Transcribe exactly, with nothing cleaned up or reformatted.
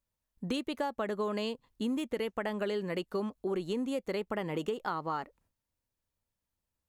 தீபிகா படுகோனே இந்தி திரைப்படங்களில் நடிக்கும் ஒரு இந்திய திரைப்பட நடிகை ஆவார்.